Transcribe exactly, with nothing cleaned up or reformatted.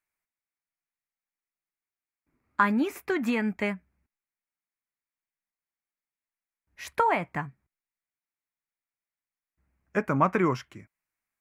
Они студенты. Что это? Это матрешки.